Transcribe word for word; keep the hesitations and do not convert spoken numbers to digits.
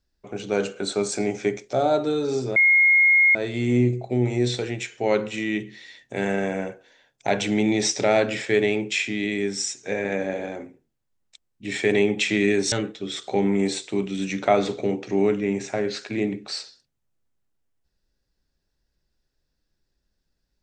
a quantidade de pessoas sendo infectadas. Aí, com isso, a gente pode é, administrar diferentes, é, diferentes eventos, como em estudos de caso controle e ensaios clínicos.